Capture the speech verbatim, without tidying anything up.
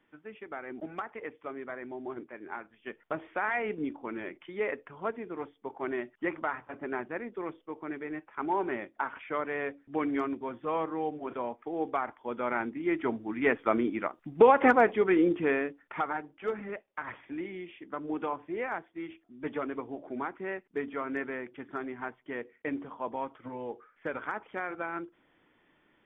ارزش برای امت اسلامی برای ما مهمترین ارزشه و سعی میکنه که یه اتحادی درست بکنه، یک وحدت نظری درست بکنه بین تمام اقشار بنیانگذار و مدافع و برپادارنده جمهوری اسلامی ایران، با توجه به اینکه توجه اصلیش و مدافع اصلیش به جانب حکومت، به جانب کسانی هست که انتخابات رو سرقت کردند